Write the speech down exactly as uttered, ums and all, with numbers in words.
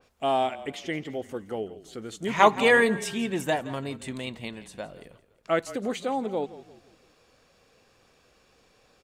uh, exchangeable for gold. So this new. How guaranteed is that money to maintain its value? Uh, it's st we're still in the gold.